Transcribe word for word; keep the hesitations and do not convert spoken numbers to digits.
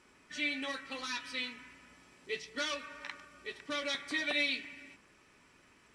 Nor collapsing, its growth, its productivity,